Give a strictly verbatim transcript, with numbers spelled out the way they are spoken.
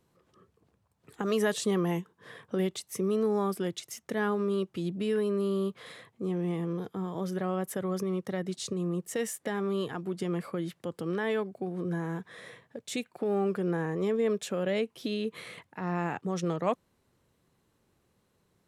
A my začneme liečiť si minulosť, liečiť si traumy, piť byliny, neviem, ozdravovať sa rôznymi tradičnými cestami a budeme chodiť potom na jogu, na čikung, na neviem čo, reiki a možno rok.